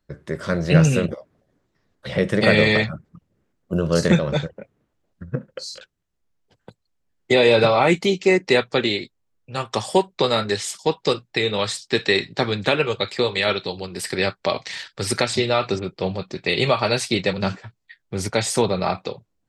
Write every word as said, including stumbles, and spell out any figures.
って感じうん。がするの。焼いてるかどうかえな。うぬぼれてるかもしれない。ー、いやいや、だから アイティー 系ってやっぱり、なんかホットなんです。ホットっていうのは知ってて、多分誰もが興味あると思うんですけど、やっぱ難しいなとずっと思ってて、今話聞いてもなんか難しそうだなと。